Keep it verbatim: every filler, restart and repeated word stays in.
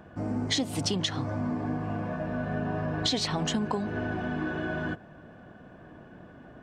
是紫禁城，是长春宫。